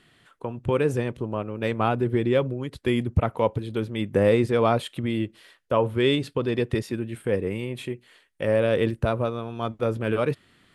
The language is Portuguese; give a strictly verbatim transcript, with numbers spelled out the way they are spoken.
Como, por exemplo, mano, o Neymar deveria muito ter ido para a Copa de dois mil e dez. Eu acho que talvez poderia ter sido diferente. Era, ele estava numa das melhores